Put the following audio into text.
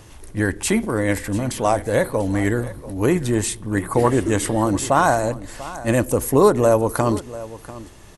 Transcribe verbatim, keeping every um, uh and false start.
Your cheaper instruments like the echo meter, we just recorded this one side, and if the fluid level comes